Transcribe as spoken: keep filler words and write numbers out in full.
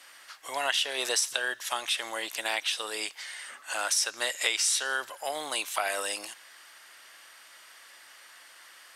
We want to show you this third function where you can actually uh, submit a serve-only filing.